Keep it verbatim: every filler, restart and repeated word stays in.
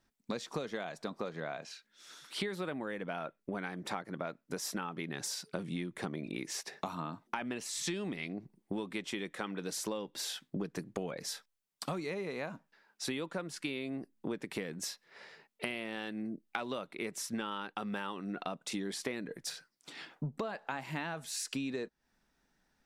Let's close your eyes. Don't close your eyes. Here's what I'm worried about when I'm talking about the snobbiness of you coming east. Uh-huh. I'm assuming we'll get you to come to the slopes with the boys. Oh, yeah, yeah, yeah. So you'll come skiing with the kids. And uh, look, it's not a mountain up to your standards. But I have skied it